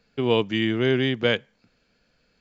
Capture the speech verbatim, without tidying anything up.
it will be really bad